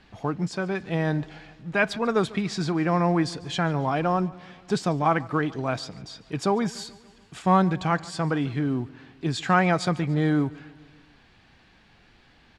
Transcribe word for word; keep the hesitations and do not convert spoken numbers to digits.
importance of it. And that's one of those pieces that we don't always shine a light on. Just a lot of great lessons. It's always fun to talk to somebody who is trying out something new,